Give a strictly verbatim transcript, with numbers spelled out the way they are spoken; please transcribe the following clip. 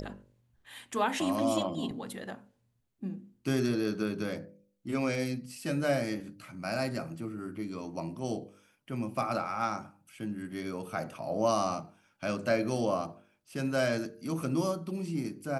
主要是一份心意，我哦，觉得，嗯对对对对对，因为现在坦白来讲，就是这个网购这么发达，甚至这个有海淘啊，还有代购啊，现在有很多东西在。